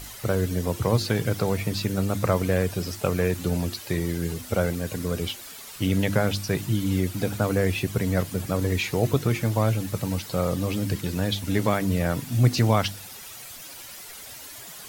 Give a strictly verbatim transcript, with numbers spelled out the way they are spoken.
Правильные вопросы. Это очень сильно направляет и заставляет думать. Ты правильно это говоришь. И мне кажется, и вдохновляющий пример, вдохновляющий опыт очень важен, потому что нужны такие, знаешь, вливания, мотивашки.